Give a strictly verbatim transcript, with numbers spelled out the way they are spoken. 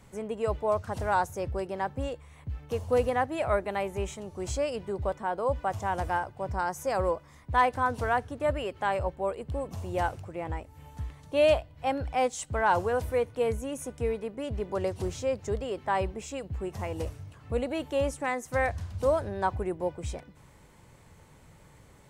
जिंदगी ओपर खतरा से कोई गिना भी कि कोई गिना भी ऑर्गेनाइजेशन कुशे इदु कोथा दो पचा लगा कोथा से और ताई खान परा कितिया भी ताई ओपर इकु बिया कुरियानाई के एमएच परा वेलफ्रेड के जी सिक्योरिटी भी दिबोले कुशे जुदी ताई बिशी भुई खाइले हुली भी केस ट्रांसफर तो नाकुरिबो कुशे